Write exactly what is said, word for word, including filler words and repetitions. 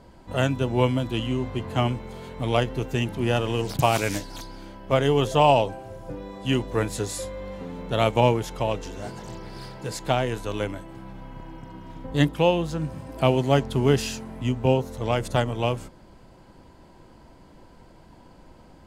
And the woman, the you become, I like to think we had a little part in it. But it was all you, Princess, that I've always called you that. The sky is the limit. In closing, I would like to wish you both a lifetime of love.